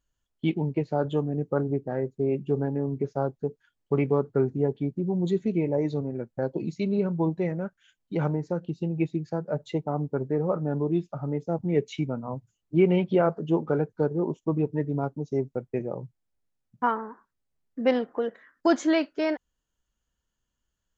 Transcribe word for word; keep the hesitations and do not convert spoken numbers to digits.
कि उनके साथ जो मैंने पल बिताए थे, जो मैंने उनके साथ थोड़ी बहुत गलतियां की थी, वो मुझे फिर रियलाइज होने लगता है। तो इसीलिए हम बोलते हैं ना कि हमेशा किसी न किसी के साथ अच्छे काम करते रहो और मेमोरीज हमेशा अपनी अच्छी बनाओ। ये नहीं कि आप जो गलत कर रहे हो उसको भी अपने दिमाग में सेव करते जाओ। हाँ, बिल्कुल। कुछ लेकिन